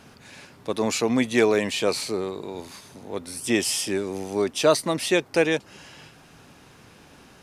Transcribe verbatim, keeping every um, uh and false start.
Потому что мы делаем сейчас вот здесь в частном секторе.